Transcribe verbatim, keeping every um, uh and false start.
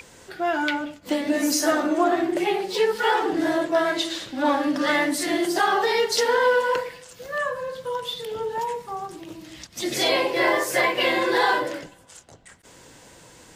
Crowd. Then someone picked you from the bunch. One glance is all it took. Now it's much too late for me to take a second look.